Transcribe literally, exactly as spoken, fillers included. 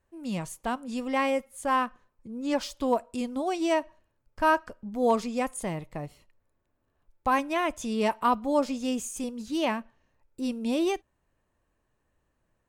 местом является не что иное, как Божья Церковь. Понятие о Божьей семье имеет